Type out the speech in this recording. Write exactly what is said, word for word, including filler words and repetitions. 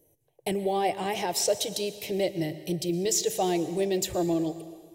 and why I have such a deep commitment in demystifying women's hormonal